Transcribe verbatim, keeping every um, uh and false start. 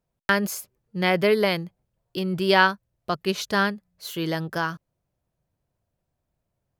France, Netherland, India, Pakistan, Shri Lanka.